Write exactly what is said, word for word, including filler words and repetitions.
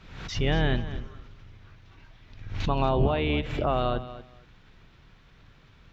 Yan. Mga white uh,